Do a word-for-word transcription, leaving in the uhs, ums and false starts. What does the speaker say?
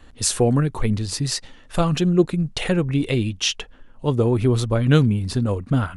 His former acquaintances found him looking terribly aged, although he was by no means an old man.